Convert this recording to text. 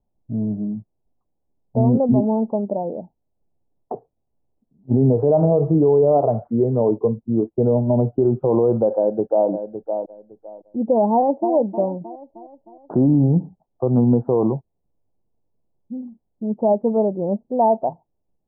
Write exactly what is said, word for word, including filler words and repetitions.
Ujú. Mm, ¿Dónde y, vamos a encontrar ya? y no será mejor si yo voy a Barranquilla y me voy contigo. Es que no, no me quiero ir solo desde acá, desde Cali, desde Cali, desde Cali. ¿Y te vas a decir Don? Sí, por no irme solo. Muchacho, pero tienes plata.